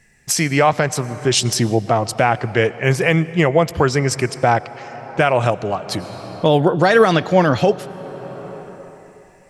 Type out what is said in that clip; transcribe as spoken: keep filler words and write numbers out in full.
see the offensive efficiency will bounce back a bit. And, and you know, once Porzingis gets back, that'll help a lot too. Well, right around the corner, hope